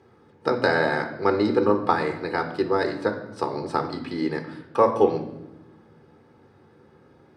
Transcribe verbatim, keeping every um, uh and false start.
ตั้งแต่วันนี้เป็นต้นไปนะครับคิดว่าอีกสัก สองถึงสาม อี พี เนี่ยก็คง